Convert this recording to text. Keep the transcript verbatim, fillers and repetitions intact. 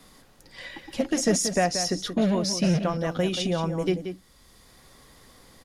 Quelques espèces se trouvent aussi dans les régions méditerranéennes